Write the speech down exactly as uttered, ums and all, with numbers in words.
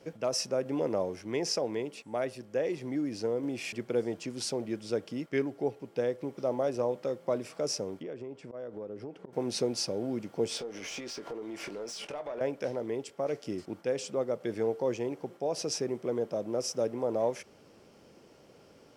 da cidade de Manaus. Mensalmente, mais de dez mil exames de preventivo são lidos aqui pelo corpo técnico da mais alta qualificação. E a gente vai agora, junto com a Comissão de Saúde, Constituição e Justiça, Economia e Finanças, trabalhar internamente para que o teste do H P V oncogênico possa ser implementado na cidade de Manaus.